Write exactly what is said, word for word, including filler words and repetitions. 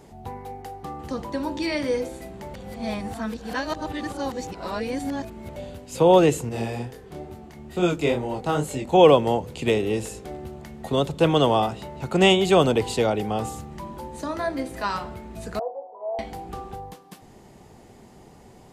とっても綺麗です。そうですね。風景も淡水航路も綺麗です。この建物はひゃくねん以上の歴史があります。そうなんですか。すごいですね。